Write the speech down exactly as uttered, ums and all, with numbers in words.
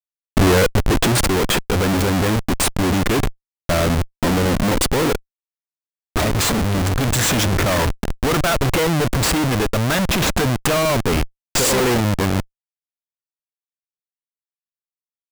the, uh, the pictures to watch Avengers Endgame. It's really good. Um, I'm going to not spoil it. Excellent. Good decision, Carl. What about the game that preceded it, the Manchester Derby? Brilliant.